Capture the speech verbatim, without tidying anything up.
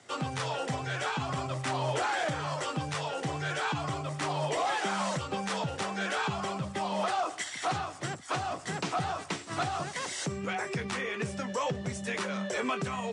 Back again, it's the road we sticker in my dog.